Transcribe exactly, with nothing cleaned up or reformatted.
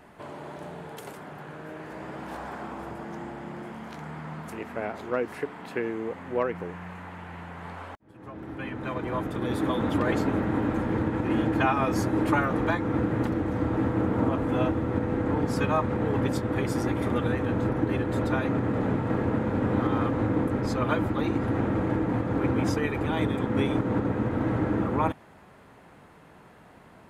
Ready for our road trip to Warragul. To drop the B M W off to Les Collins Racing. The car's trailer at the back. Got the all set up, all the bits and pieces extra that I needed, needed to take. Um, so hopefully when we see it again it'll be a running.